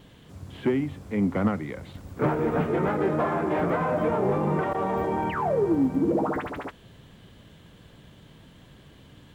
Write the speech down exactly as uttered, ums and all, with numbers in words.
seis en Canarias. Radio Nacional de España, Radio uno.